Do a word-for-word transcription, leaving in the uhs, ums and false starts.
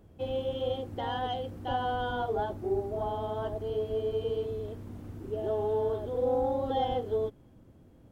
Та й стала бувати.